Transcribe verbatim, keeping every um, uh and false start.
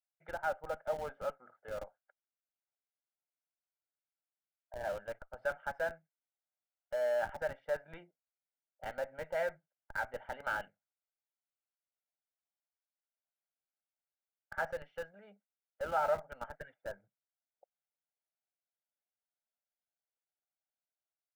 كده هقولك أول سؤال في الاختيارات. هقول لك حسام حسن، آه حسن الشاذلي، عماد متعب، عبد الحليم علي. حسن الشاذلي؟ ايه اللي عرفك انه حسن الشاذلي؟